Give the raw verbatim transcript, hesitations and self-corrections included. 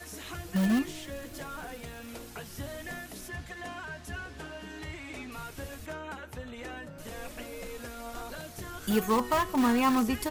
Y ropa, como habíamos dicho,